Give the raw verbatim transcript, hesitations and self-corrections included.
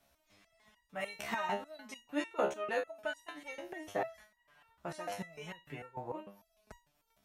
Mae car yn digwydd bod rhywle o gwmpas fan hyn bellach. Os allwn ni helpu o gwbl.